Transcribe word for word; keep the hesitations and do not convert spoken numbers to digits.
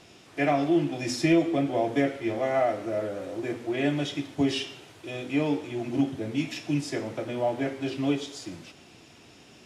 Era aluno do liceu quando o Alberto ia lá dar, a ler poemas e depois ele e um grupo de amigos conheceram também o Alberto nas noites de Sines.